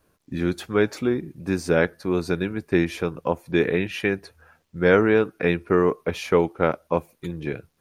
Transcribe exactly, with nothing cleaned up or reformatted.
Ultimately, this act was an imitation of the ancient Mauryan Emperor Ashoka of India.